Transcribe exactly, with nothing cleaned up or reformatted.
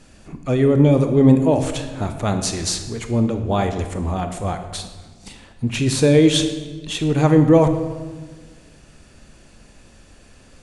Oh, you would know that women oft have fancies which wander widely from hard facts. And she says she would have him brought